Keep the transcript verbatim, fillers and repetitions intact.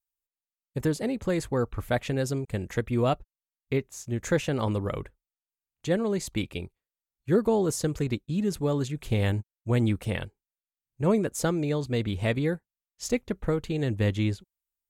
If there's any place where perfectionism can trip you up, it's nutrition on the road. Generally speaking, your goal is simply to eat as well as you can when you can. Knowing that some meals may be heavier, stick to protein and veggies